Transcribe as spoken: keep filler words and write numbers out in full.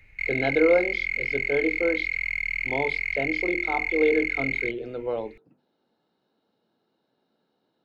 The Netherlands is the thirty-first most densely populated country in the world.